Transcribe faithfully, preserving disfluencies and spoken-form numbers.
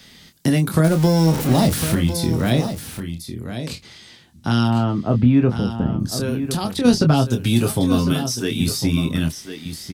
an incredible life for you two, right? Life for you two, right? Um, a beautiful um, thing. So, beautiful talk to us about the beautiful moments that you see in a.